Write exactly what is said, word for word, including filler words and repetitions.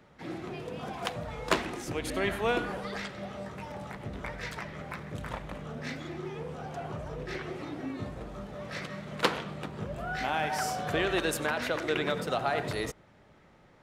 Switch three flip. Nice. Clearly this matchup living up to the hype, Jason.